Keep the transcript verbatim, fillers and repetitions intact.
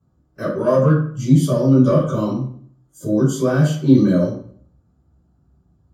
at robertgsolomon.com forward slash email